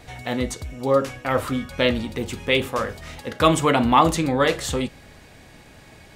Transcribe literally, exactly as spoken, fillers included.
and it's worth every penny that you pay for it. It comes with a mounting rig, so you